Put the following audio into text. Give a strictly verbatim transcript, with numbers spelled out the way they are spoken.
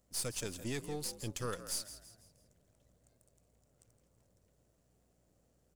such as vehicles and turrets.